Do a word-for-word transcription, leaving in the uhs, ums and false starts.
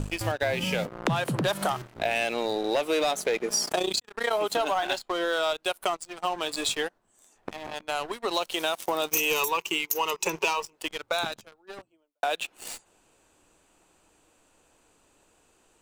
Two Smart Guys show. Live from DEF CON. And lovely Las Vegas. And you see the Rio Hotel behind us where uh, DEF CON's new home is this year. And uh, we were lucky enough, one of the uh, lucky one of ten thousand to get a badge, a real human badge.